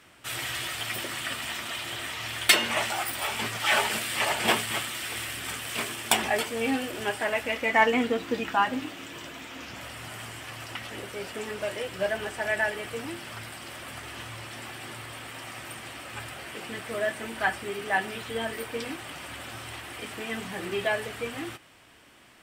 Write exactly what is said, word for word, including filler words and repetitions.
अब इसमें हम मसाला क्या क्या डाल रहे हैं दोस्तों दिखा रहे हैं। तो इसमें हम पहले गरम मसाला डाल देते हैं। इसमें थोड़ा सा हम काश्मीरी लाल मिर्च डाल देते हैं। इसमें हम हल्दी डाल देते हैं।